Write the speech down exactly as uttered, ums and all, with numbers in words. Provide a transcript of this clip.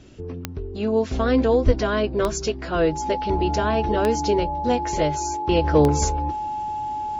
You will find all the diagnostic codes that can be diagnosed in a Lexus vehicles.